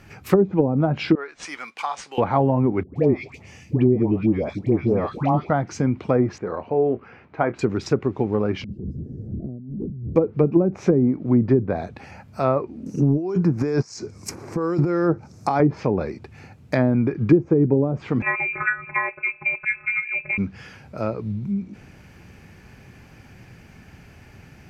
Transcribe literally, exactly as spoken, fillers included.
First of all, I'm not sure it's even possible how long it would take to be able to do that, because there are contracts in place, there are whole types of reciprocal relationships. But but let's say we did that. Uh, would this further isolate and disable us from uh,